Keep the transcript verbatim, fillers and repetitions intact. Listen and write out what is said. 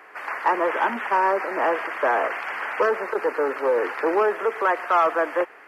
And as untied and as the stars. Well, just look at those words. The words look like Carl Van Vechten.